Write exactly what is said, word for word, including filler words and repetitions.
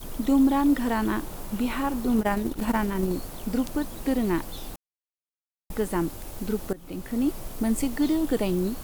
दुमरान घराना बिहार दुमरान घरानानि ध्रुपद दोरोङा गोजाम ध्रुपद देंखोनि मोनसे गोदो गोदायनि